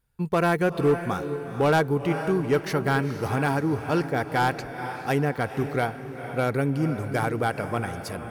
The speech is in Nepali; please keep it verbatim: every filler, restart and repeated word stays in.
परम्परागत रूपमा, बडागुटिट्टू यक्षगान गहनाहरू हल्का काठ, ऐनाका टुक्रा र रङ्गीन ढुङ्गाहरूबाट बनाइन्छन्।